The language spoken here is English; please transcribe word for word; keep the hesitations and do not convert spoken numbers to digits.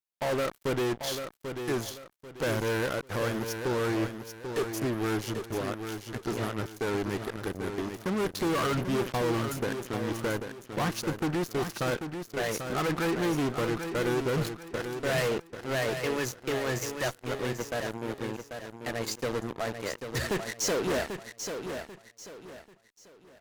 all that footage, all that footage is better at telling the story. It's the version to watch. It does not necessarily make it a good movie. Similar to our review of Halloween six, when we said, watch the producer's cut. Right. Not a great movie, but it's better than... Right, right. It was it was definitely the better movie, and I still didn't like it. So yeah, so yeah, so yeah, so yeah.